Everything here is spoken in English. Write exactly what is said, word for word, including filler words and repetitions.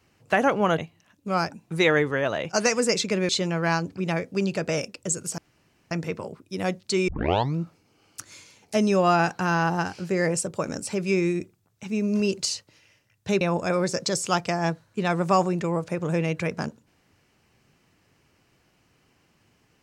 They don't want to. Right. Very rarely. Oh, that was actually going to be a question around, you know, when you go back, is it the same people? You know, do you, in your uh, various appointments, have you have you met people, or is it just like a, you know, revolving door of people who need treatment?